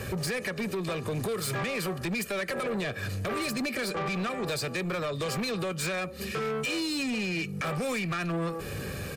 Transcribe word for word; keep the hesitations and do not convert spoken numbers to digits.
dotzè capítol del concurs més optimista de Catalunya. Avui és dimecres dinou de setembre del dos mil dotze i avui, Manu,